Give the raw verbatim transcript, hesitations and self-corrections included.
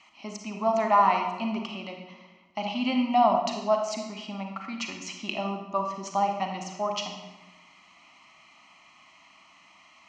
His bewildered eyes indicated that he didn't know to what superhuman creatures he owed both his life and his fortune.